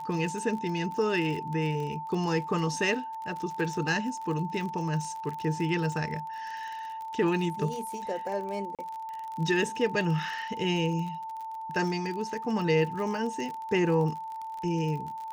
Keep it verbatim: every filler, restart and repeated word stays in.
con ese sentimiento de, de como de conocer a tus personajes por un tiempo más, porque sigue la saga. Qué bonito. Sí, sí, totalmente. Yo es que, bueno, eh, también me gusta como leer romance, pero eh,